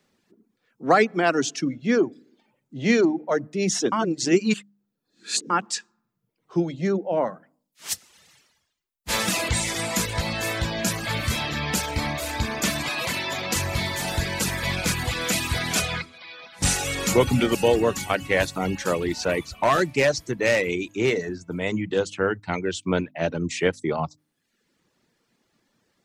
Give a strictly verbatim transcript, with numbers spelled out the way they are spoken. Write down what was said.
Right matters to you. You are decent. It's not who you are. Welcome to the Bulwark Podcast. I'm Charlie Sykes. Our guest today is the man you just heard, Congressman Adam Schiff, the author